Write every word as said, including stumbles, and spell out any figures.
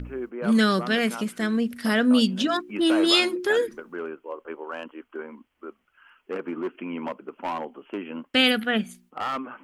No, pero es que está muy caro. Millón quinientos. Pero pues